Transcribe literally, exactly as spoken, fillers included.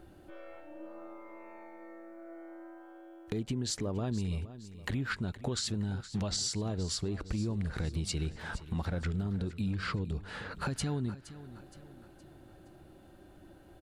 Этими словами Кришна косвенно восславил своих приемных родителей Махараджу Нанду и Ешоду, хотя он и